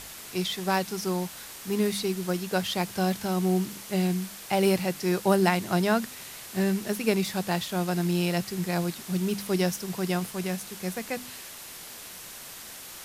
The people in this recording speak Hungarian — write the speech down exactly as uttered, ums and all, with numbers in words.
és változó minőségű vagy igazságtartalmú, elérhető online anyag, ez igenis hatással van a mi életünkre, hogy, hogy mit fogyasztunk, hogyan fogyasztjuk ezeket.